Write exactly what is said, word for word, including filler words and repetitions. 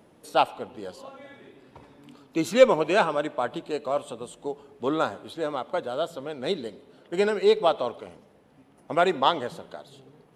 साफ कर दिया सर। तो इसलिए महोदय हमारी पार्टी के एक और सदस्य को बोलना है, इसलिए हम आपका ज़्यादा समय नहीं लेंगे, लेकिन हम एक बात और कहें, हमारी मांग है सरकार से